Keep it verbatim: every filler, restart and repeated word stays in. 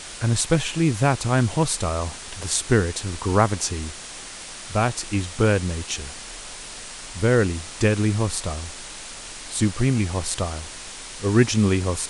and especially that I am hostile to the spirit of gravity. That is bird nature. Verily, deadly hostile, supremely hostile, originally hostile.